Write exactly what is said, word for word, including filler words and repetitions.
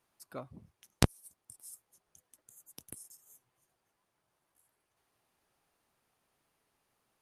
alaska